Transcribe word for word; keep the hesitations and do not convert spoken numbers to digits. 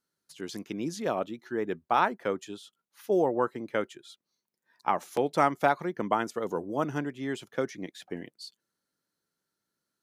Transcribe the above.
Masters in Kinesiology created by coaches for working coaches. Our full-time faculty combines for over one hundred years of coaching experience.